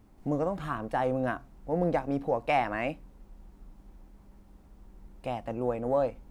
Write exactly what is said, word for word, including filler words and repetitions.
มึงก็ต้องถามใจมึงอะว่ามึงอยากมีผัวแก่ไหมแก่แต่รวยนะเว้ย